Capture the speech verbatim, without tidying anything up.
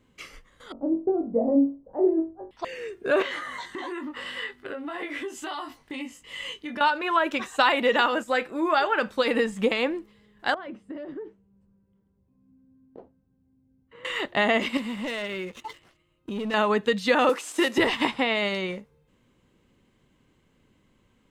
I'm so dense. I was... For the Microsoft piece, you got me like excited. I was like, ooh, I want to play this game. I like Sims. Hey, you know, with the jokes today.